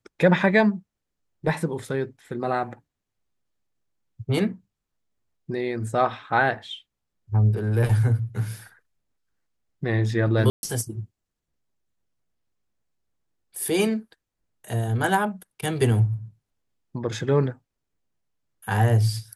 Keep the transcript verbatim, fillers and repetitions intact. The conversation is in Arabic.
كام حكم بيحسب اوفسايد في الملعب؟ اتنين. اتنين، صح، عاش. الحمد لله. ماشي، يلا انت. بص يا سيدي، فين آه ملعب كامب نو؟ برشلونة. عاش.